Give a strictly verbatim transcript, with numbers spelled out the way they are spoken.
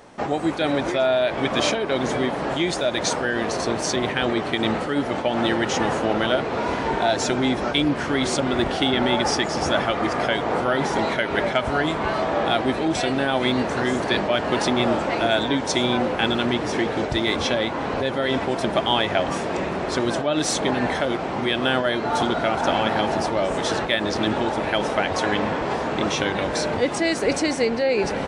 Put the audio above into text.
What we've done with uh, with the show dog is we've used that experience to see how we can improve upon the original formula. Uh, so we've increased some of the key omega sixes that help with coat growth and coat recovery. Uh, we've also now improved it by putting in uh, lutein and an omega three called D H A. They're very important for eye health. So as well as skin and coat, we are now able to look after eye health as well, which is, again is an important health factor in, in show dogs. It is, it is indeed.